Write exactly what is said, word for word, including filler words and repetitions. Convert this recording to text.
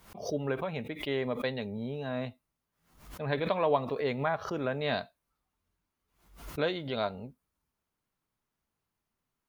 คุมเลยเพราะเห็นพี่เกมาเป็นอย่างนี้ไงทั้งไทยก็ต้องระวังตัวเองมากขึ้นแล้วเนี่ยแล้วอีกอย่าง